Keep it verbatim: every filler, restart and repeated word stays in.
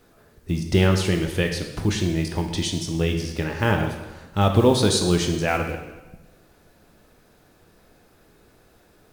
these downstream effects of pushing these competitions and leagues is going to have, uh, but also solutions out of it.